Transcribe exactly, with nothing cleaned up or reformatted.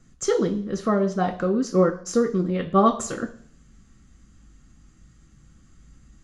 Tilly, as far as that goes, or certainly at Boxer.